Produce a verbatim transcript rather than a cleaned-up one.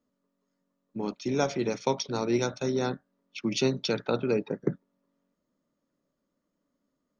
Mozilla Firefox nabigatzailean zuzen txertatu daiteke.